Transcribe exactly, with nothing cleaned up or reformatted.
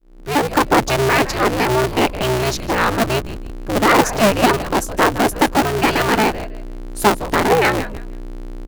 वर्ल्डकपचे match हारल्यामुळे English खेळामध्ये पुरा stadium अस्ताव्यस्त करून गेले म्हणे. सोपता नाही.